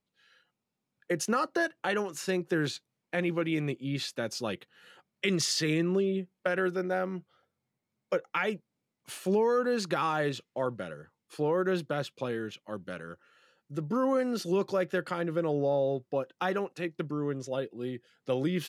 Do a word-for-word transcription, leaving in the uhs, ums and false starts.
it's not that I don't think there's anybody in the East that's like insanely better than them, but I Florida's guys are better. Florida's best players are better. The Bruins look like they're kind of in a lull, but I don't take the Bruins lightly. The Leafs